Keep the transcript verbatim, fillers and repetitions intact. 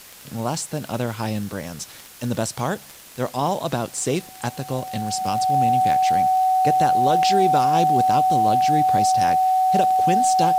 less than other high-end brands. And the best part? They're all about safe, ethical, and responsible manufacturing. Get that luxury vibe without the luxury price tag. Hit up quince dot